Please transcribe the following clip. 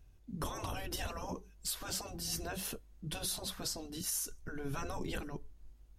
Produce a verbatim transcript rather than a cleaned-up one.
Grande Rue d'Irlot, soixante-dix-neuf, deux cent soixante-dix Le Vanneau-Irlot